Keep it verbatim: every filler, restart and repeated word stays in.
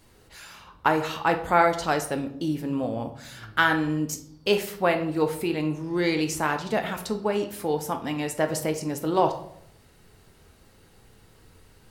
I, I prioritize them even more. And if when you're feeling really sad, you don't have to wait for something as devastating as the loss